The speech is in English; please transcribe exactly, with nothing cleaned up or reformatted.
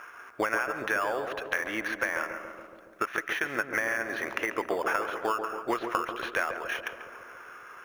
When Adam delved at Eve's span, the fiction that man is incapable of housework was first established.